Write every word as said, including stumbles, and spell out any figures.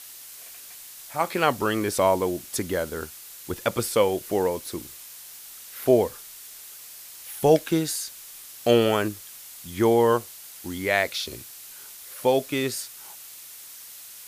How can I bring this all together with episode four oh two? Four, focus on your reaction. Focus